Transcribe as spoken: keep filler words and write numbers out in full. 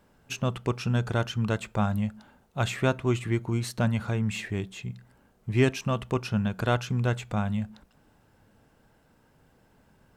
Wieczny odpoczynek racz im dać, Panie, a światłość wiekuista niechaj im świeci. Wieczny odpoczynek racz im dać, Panie,